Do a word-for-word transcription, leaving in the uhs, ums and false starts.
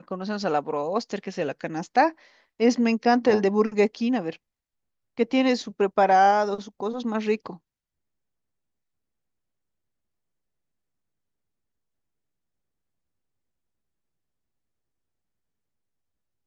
conocemos a la Broster, que es la canasta, es, me encanta el de Burger King, a ver, que tiene su preparado, su cosa es más rico.